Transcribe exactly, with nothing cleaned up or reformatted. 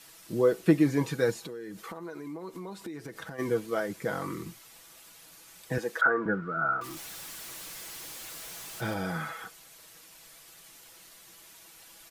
what figures into that story prominently, mo- mostly as a kind of like, um, as a kind of, um, uh,